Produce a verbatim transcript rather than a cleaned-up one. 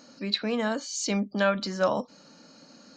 between us seemed now dissolved.